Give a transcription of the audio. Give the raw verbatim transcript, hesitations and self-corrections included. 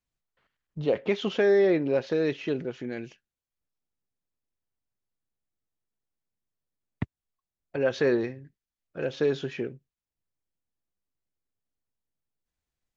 Ya, ¿qué sucede en la sede de Shield al final? A la sede, a la sede de su Shield.